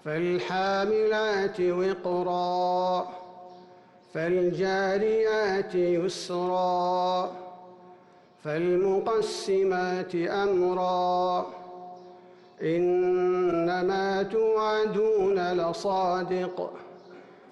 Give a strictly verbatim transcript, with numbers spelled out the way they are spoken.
فالحاملات وقرا فالجاريات يسرا فالمقسمات أمرا إنما توعدون لصادق